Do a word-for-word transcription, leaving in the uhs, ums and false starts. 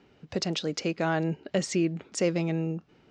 potentially take on a seed saving and